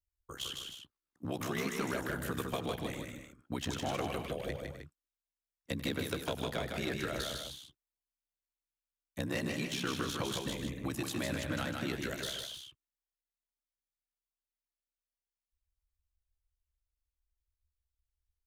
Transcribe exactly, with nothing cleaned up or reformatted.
will create the record for the public name, which is auto-deploy, and give it the public I P address, and then each server's host name with its management I P address.